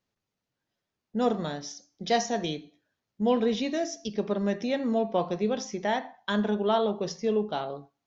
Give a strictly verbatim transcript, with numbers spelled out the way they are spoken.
Normes, ja s'ha dit, molt rígides i que permetien molt poca diversitat, han regulat la qüestió local.